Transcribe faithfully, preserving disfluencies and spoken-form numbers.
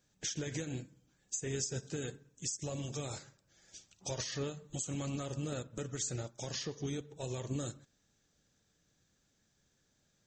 эшләгән сәясәте исламга каршы, мусульманнарны бер-берсенә каршы куеп, аларны